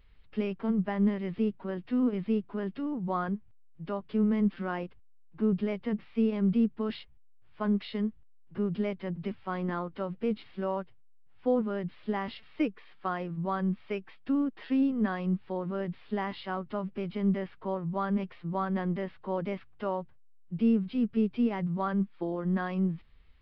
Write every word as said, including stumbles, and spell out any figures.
Playcon banner is equal to is equal to one. Document write. Googleted C M D push. Function. Googleted define out of page slot. Forward slash six five one six two three nine forward slash out of page underscore one x one underscore desktop. Div G P T add one four nine